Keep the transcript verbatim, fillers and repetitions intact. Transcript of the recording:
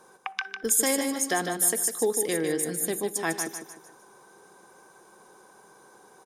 The sailing was done in six course areas and several types of